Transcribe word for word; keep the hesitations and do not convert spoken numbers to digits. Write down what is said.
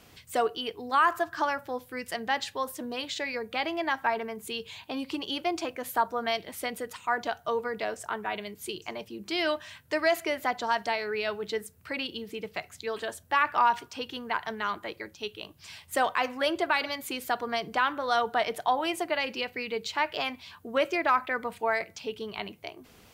So eat lots of colorful fruits and vegetables to make sure you're getting enough vitamin C, and you can even take a supplement since it's hard to overdose on vitamin C. And if you do, the risk is that you'll have diarrhea, which is pretty easy to fix. You'll just back off taking that amount that you're taking. So I linked a vitamin C supplement down below, but it's always a good idea for you to check in with your doctor before taking anything.